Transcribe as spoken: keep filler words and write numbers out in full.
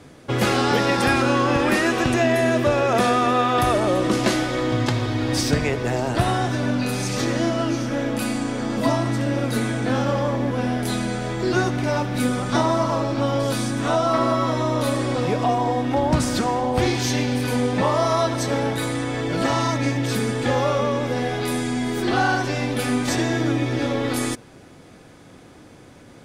When you're down with the devil, sing it now. Mother's children wandering nowhere. Look up, you're almost home. You're almost home. Reaching for water, longing to go there, flooding into your